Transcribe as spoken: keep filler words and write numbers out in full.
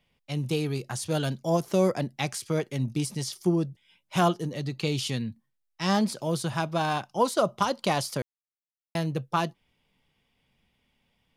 and dairy, as well an author, an expert in business, food, health, and education, and also have a also a podcaster. And the pod